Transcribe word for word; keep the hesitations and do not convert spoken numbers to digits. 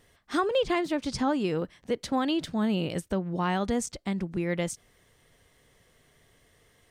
How many times do I have to tell you that twenty twenty is the wildest and weirdest